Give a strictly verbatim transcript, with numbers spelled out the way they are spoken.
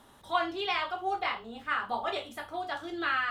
คนที่แล้วก็พูดแบบนี้ค่ะบอกว่าเดี๋ยวอีกสักครู่จะขึ้นมา